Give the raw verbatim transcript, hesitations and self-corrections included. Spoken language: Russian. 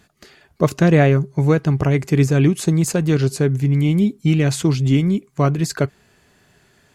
Повторяю, в этом проекте резолюции не содержится обвинений или осуждений в адрес как